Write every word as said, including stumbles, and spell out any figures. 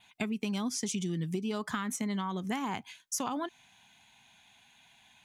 everything else that you do in the video content and all of that. So I want